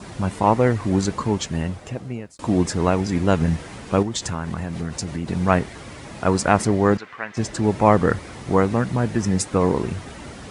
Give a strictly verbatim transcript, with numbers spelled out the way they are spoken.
My father, who was a coachman, kept me at school till I was eleven, by which time I had learned to read and write. I was afterwards apprenticed to a barber, where I learnt my business thoroughly.